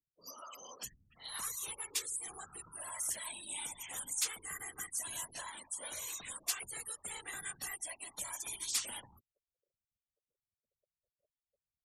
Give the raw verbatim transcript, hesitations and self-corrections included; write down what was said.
can't understand what people are saying. 어느 장난을 맞춰야 될지. 발자국 되면 한 발자국까지는 쉽